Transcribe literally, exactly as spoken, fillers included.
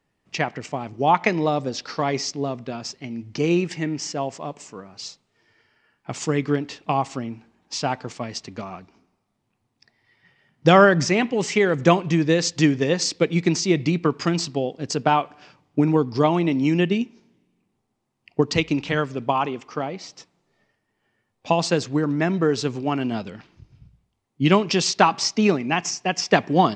chapter five. Walk in love as Christ loved us and gave himself up for us, a fragrant offering, sacrifice to God. There are examples here of don't do this, do this, but you can see a deeper principle. It's about when we're growing in unity, we're taking care of the body of Christ. Paul says we're members of one another. You don't just stop stealing. That's, that's step one.